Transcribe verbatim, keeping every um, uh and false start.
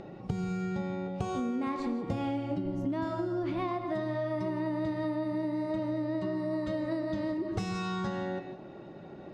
Imagine there's no heaven.